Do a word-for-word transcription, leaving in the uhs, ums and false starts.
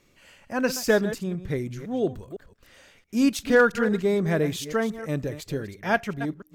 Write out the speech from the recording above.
and a seventeen-page rulebook. Each character in the game had a strength and dexterity attribute,